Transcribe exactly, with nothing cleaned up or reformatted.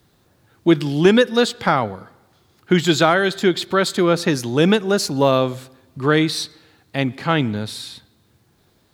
with limitless power, whose desire is to express to us his limitless love, grace, and kindness,